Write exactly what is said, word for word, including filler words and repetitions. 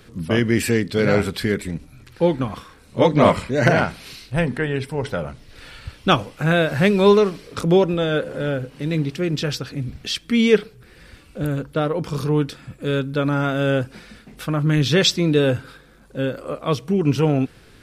B B C twintig veertien. Ja. Ook nog. Ook, Ook nog, nog. Ja. ja. Henk, kun je je eens voorstellen? Nou, uh, Henk Mulder, geboren uh, in negentien tweeënzestig in Spier. Uh, daar opgegroeid. Uh, daarna uh, vanaf mijn zestiende uh, als boerenzoon